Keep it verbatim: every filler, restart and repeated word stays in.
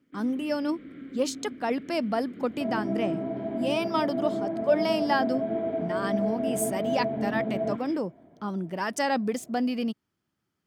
ಅಂಗ್ಡಿಯೋನು ಎಷ್ಟ್ ಕಳಪೆ ಬಲ್ಬ್ ಕೊಟ್ಟಿದ್ದಾಂದ್ರೆ ಏನ್ ಮಾಡುದ್ರೂ ಹತ್ಕೊಳ್ಲೇ ಇಲ್ಲ ಅದು. ನಾನ್ ಹೋಗಿ ಸರಿಯಾಗ್ ತರಾಟೆ ತಗೊಂಡು ಅವ್ನ್ ಗ್ರಾಚಾರ ಬಿಡಿಸ್ಬಂದಿದೀನಿ.